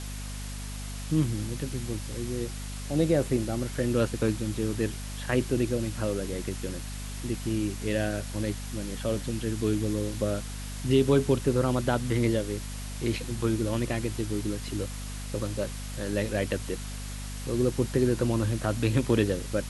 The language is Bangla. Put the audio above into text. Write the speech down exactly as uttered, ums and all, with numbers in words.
হুম হুম, এটা ঠিক বলছো। এই যে অনেকে আছে, কিন্তু আমার ফ্রেন্ডও আছে কয়েকজন, যে ওদের সাহিত্য দেখে অনেক ভালো লাগে এক একজনের। দেখি এরা অনেক মানে শরৎচন্দ্রের বইগুলো বা যে বই পড়তে ধরো আমার দাঁত ভেঙে যাবে, এই সব বইগুলো অনেক আগের যে বইগুলো ছিল তখনকার রাইটারদের, ওগুলো পড়তে গেলে তো মনে হয় দাঁত ভেঙে পড়ে যাবে। বাট